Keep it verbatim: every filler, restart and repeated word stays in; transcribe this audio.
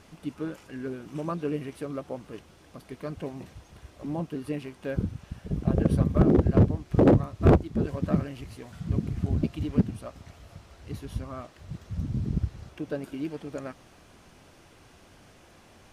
un petit peu le moment de l'injection de la pompe. Parce que quand on, on monte les injecteurs à deux cents bars, la pompe prend un petit peu de retard à l'injection. Donc il faut équilibrer tout ça. Et ce sera tout en équilibre, tout en